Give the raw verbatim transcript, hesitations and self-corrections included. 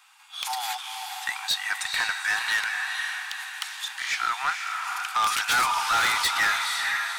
small things that you have to kind of bend in. Show that one. Um, and that'll allow you to get